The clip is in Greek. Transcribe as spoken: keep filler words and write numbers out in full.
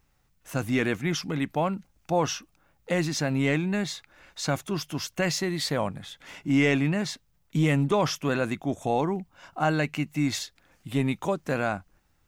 Θα διερευνήσουμε λοιπόν πώς έζησαν οι Έλληνες σε αυτούς τους τέσσερις αιώνες. Οι Έλληνες, οι εντός του ελλαδικού χώρου, αλλά και της γενικότερα